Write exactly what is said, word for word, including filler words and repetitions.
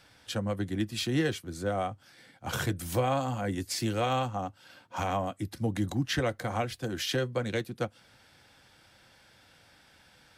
שמה וגיליתי שיש, וזה החדווה, היצירה, ההתמוגגות של הקהל שאתה יושב בה, אני ראיתי אותה